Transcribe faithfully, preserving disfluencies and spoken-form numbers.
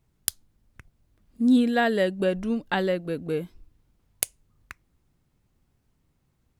Nyi la le gbe ɖum ale gbegbe.